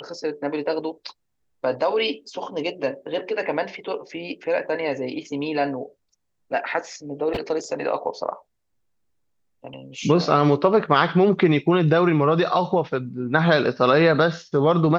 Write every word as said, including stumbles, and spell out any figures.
خسرت، نابولي تاخده. فالدوري سخن جدا. غير كده كمان في طر- في فرق تانية زي اي سي ميلان و... لا، حاسس ان الدوري الايطالي السنه دي اقوى بصراحه. يعني مش. بص انا متفق معاك، ممكن يكون الدوري المره دي اقوى في الناحيه الايطاليه، بس برضو